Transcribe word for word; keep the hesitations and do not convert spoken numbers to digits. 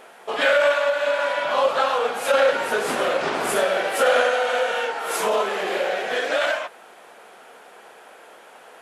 Oddałem serce swe, serce swoje.